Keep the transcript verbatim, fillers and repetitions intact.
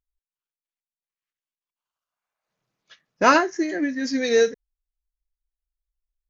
Ah, sí, a mí yo sí venía